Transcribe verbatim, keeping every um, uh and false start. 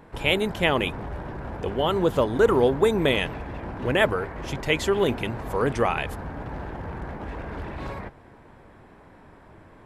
Canyon County, the one with a literal wingman, whenever she takes her Lincoln for a drive.